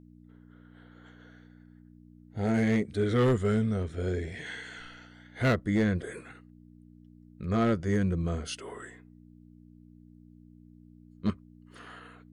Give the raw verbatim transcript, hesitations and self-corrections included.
I ain't deserving of a happy ending. Not at the end of my story.